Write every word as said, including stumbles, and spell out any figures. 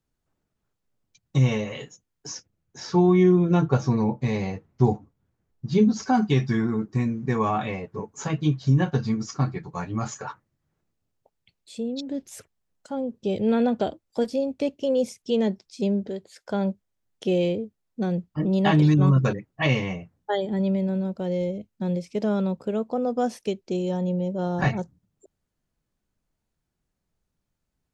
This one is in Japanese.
えーそそういうなんかその、えーっと、人物関係という点では、えーっと、最近気になった人物関係とかありますか？人物関係、な、なんか、個人的に好きな人物関係なんアになアニメってしまう。の中で。ええ、はい、アニメの中でなんですけど、あの、黒子のバスケっていうアニメはい。があっ